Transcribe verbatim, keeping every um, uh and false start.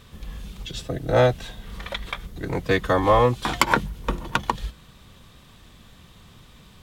just like that. We're gonna take our mount,